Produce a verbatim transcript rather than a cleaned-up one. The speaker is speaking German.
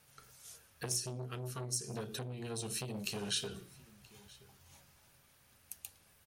Es hing anfangs in der Tönninger Sophienkirche.